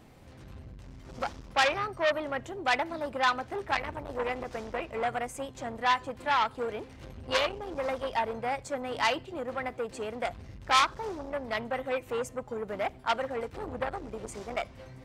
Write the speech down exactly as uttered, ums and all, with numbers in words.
பல்லாங்கோவில் மற்றும் வடமலை கிராமத்தில் கணவனை இழந்த பெண்கள் இளவரசி, சந்திரா, சித்ரா ஆகியோரின் ஏழ்மை நிலையை அறிந்த சென்னை ஐடி நிறுவனத்தைச் சேர்ந்த காக்கை உண்ணும் நண்பர்கள் பேஸ்புக் குழுவினர் அவர்களுக்கு உதவ முடிவு செய்தனர்.